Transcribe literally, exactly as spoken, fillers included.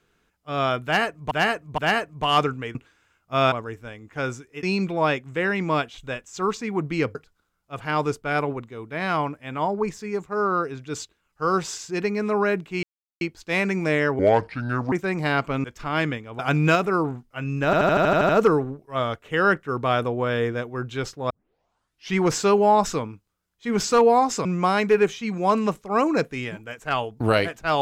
Uh, that that that bothered me. Uh, everything because it seemed like very much that Cersei would be a part of how this battle would go down, and all we see of her is just her sitting in the Red Keep, standing there watching everything happen. The timing of another another uh, character, by the way, that we're just like, she was so awesome. She was so awesome. Minded if she won the throne at the end. That's how. Right. That's how.